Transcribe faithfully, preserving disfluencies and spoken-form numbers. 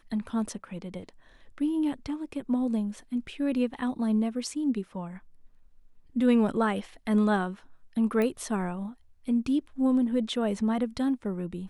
and consecrated it, bringing out delicate moldings and purity of outline never seen before. Doing what life and love and great sorrow and deep womanhood joys might have done for Ruby.